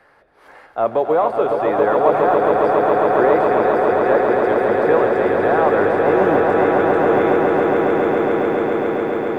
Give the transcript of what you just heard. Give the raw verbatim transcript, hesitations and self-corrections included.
Uh, but we also see there what the creation is subjected to futility, and now there's enmity